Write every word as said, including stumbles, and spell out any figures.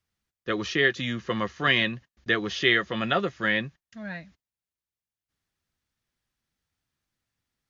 that was shared to you from a friend that was shared from another friend. Right.